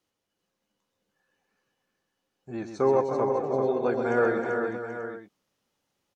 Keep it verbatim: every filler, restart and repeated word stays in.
He's so upset with all they married.